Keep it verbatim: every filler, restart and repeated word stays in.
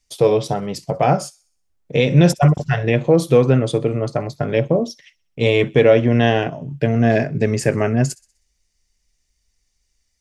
todos a mis papás. Eh, no estamos tan lejos, dos de nosotros no estamos tan lejos, eh, pero hay una, de una de mis hermanas.